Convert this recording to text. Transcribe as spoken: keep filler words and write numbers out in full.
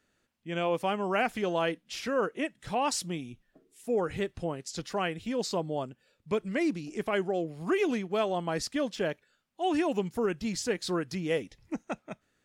You know, if I'm a Raphaelite, sure, it costs me four hit points to try and heal someone, but maybe if I roll really well on my skill check, I'll heal them for a d six or a d eight.